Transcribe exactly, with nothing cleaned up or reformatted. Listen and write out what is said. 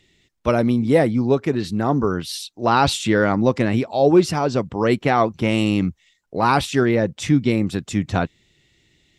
But I mean, yeah, you look at his numbers last year, and I'm looking at, he always has a breakout game. Last year, he had two games at two touchdowns.